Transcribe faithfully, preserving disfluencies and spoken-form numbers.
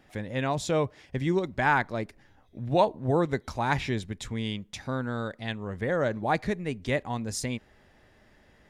And, and also, if you look back, like, what were the clashes between Turner and Rivera, and why couldn't they get on the same?